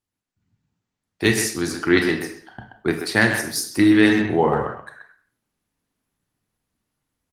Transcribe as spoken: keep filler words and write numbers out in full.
This was greeted with chants of Stephen Warnock.